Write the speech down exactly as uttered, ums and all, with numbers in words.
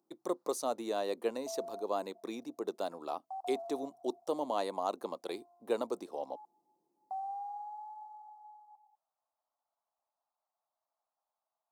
ക്ഷിപ്രപ്രസാദിയായ ഗണേശ ഭഗവാനെ പ്രീതിപ്പെടുത്താനുള്ള ഏറ്റവും ഉത്തമമായ മാർഗമത്രേ ഗണപതി ഹോമം.